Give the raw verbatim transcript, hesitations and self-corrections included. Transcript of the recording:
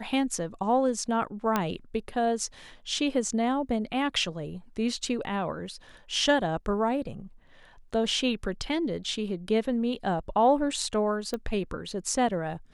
apprehensive. All is not right because she has now been actually, these two hours, shut up a writing. Though she pretended she had given me up all her stores of papers, et cetera,